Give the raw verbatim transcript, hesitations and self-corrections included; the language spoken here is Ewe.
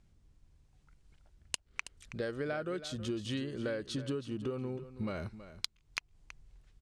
Ɖevi la ɖo tsi dzodzoe le tsidzodzoeɖonu me.